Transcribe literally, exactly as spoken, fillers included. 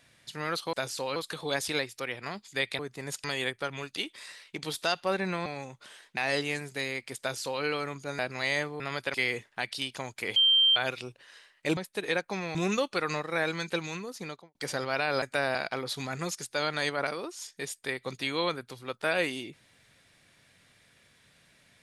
Los primeros juegos juegos que jugué así la historia, ¿no? De que tienes que ir directo al multi. Y pues estaba padre, ¿no? De aliens, de que estás solo en un planeta nuevo. No meter que aquí como que jugar. El este era como mundo, pero no realmente el mundo, sino como que salvar a, la, neta- a los humanos que estaban ahí varados, este, contigo, de tu flota y